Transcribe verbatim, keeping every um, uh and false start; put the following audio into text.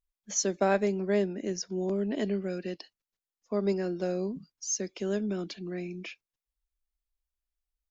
The surviving rim is worn and eroded, forming a low, circular mountain range.